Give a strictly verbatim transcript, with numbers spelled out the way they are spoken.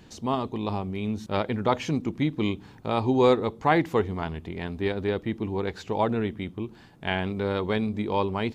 Asma'ullaha means uh, introduction to people uh, who are a pride for humanity, and they are, they are people who are extraordinary people. And uh, when the Almighty